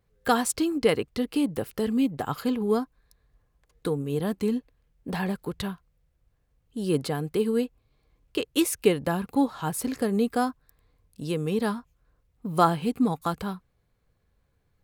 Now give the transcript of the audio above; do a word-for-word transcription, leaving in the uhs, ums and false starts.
Casting director کے دفتر میں داخل ہوا تو میرا دل دھڑک اٹھا، یہ جانتے ہوئے کہ اس کردار کو حاصل کرنے کا یہ میرا واحد موقع تھا۔